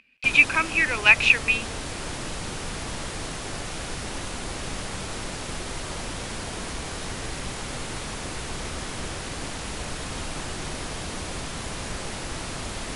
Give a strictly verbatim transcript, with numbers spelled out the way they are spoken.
Did you come here to lecture me?